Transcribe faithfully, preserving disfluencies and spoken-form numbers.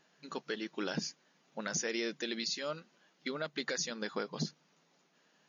cinco películas, una serie de televisión y una aplicación de juegos.